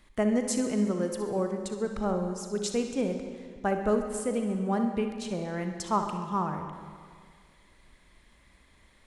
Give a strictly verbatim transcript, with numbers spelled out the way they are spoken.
Then the two invalids were ordered to repose, which they did, by both sitting in one big chair and talking hard.